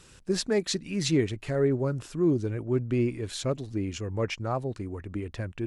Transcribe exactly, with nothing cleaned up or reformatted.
This makes it easier to carry one through than it would be if subtleties or much novelty were to be attempted.